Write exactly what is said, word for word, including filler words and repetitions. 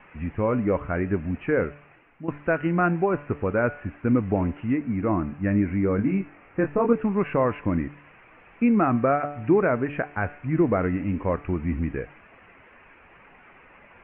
دیجیتال یا خرید ووچر مستقیما با استفاده از سیستم بانکی ایران یعنی ریالی حسابتون رو شارژ کنید. این منبع دو روش اصلی رو برای این کار توضیح میده.